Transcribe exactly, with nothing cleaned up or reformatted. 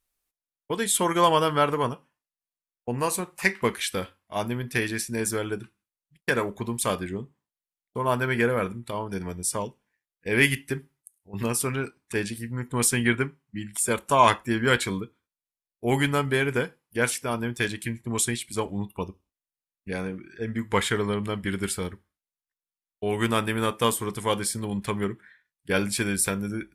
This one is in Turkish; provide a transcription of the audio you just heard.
O da hiç sorgulamadan verdi bana. Ondan sonra tek bakışta annemin T C'sini ezberledim. Bir kere okudum sadece onu. Sonra anneme geri verdim. Tamam dedim anne, sağ ol. Eve gittim. Ondan sonra T C kimlik numarasına girdim. Bilgisayar tak diye bir açıldı. O günden beri de gerçekten annemin T C kimlik numarasını hiçbir zaman unutmadım. Yani en büyük başarılarımdan biridir sanırım. O gün annemin hatta surat ifadesini de unutamıyorum. Geldi şey dedi, sen dedi